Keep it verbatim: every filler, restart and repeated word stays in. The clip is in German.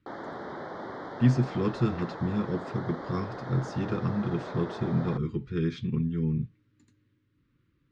Diese Flotte hat mehr Opfer gebracht als jede andere Flotte in der Europäischen Union.